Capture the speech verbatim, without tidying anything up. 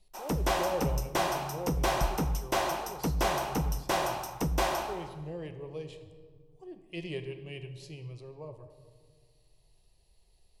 Married relation. What an idiot it made him seem as her lover.